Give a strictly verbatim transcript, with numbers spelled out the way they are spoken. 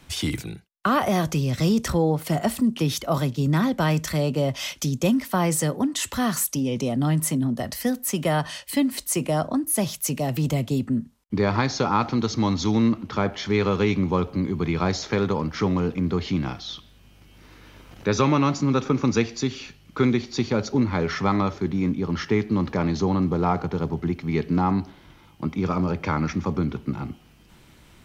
Archiven. A R D Retro veröffentlicht Originalbeiträge, die Denkweise und Sprachstil der neunzehnhundertvierziger, fünfziger und sechziger wiedergeben. Der heiße Atem des Monsun treibt schwere Regenwolken über die Reisfelder und Dschungel Indochinas. Der Sommer neunzehnhundertfünfundsechzig kündigt sich als unheilschwanger für die in ihren Städten und Garnisonen belagerte Republik Vietnam und ihre amerikanischen Verbündeten an.